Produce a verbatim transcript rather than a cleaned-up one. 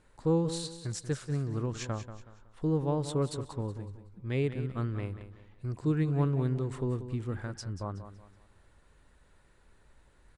Close and stifling little shop, full of all sorts of clothing, made and unmade, including one window full of beaver hats and bonnets.